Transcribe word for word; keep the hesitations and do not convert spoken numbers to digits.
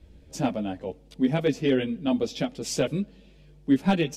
tabernacle. We have it here in Numbers chapter seven. We've had it